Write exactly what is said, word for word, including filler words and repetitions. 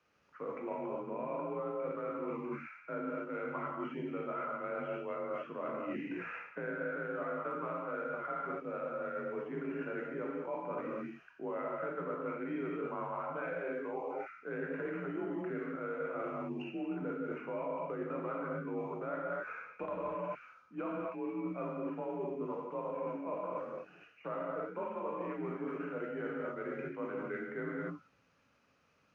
فإطلاق النار وتبادل المحبوسين لدى حماس وإسرائيل. عندما تحدث وزير الخارجية القطري وكتب تقرير مع معناه انه كيف يمكن الوصول الى اتفاق بينما انه هناك طرف يقتل المفاوض من الطرف الاخر. فاتصل به وزير الخارجية الامريكي توني بلينكن